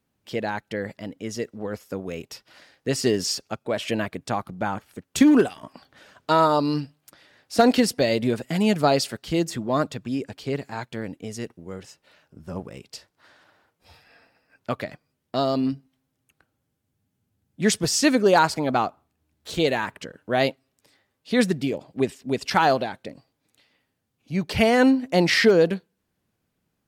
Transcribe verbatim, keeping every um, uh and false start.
kid actor, and is it worth the wait? This is a question I could talk about for too long. Um, Sunkissed Bay, do you have any advice for kids who want to be a kid actor, and is it worth the wait? Okay. Um, you're specifically asking about kid actor, right? Here's the deal with, with child acting. You can and should